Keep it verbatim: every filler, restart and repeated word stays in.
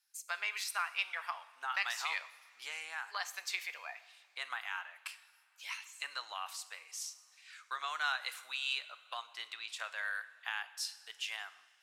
But maybe just not in your home. Not next in my home. To you. Yeah, yeah, yeah. Less than two feet away. In my attic. Yes. In the loft space. Ramona, if we bumped into each other at the gym,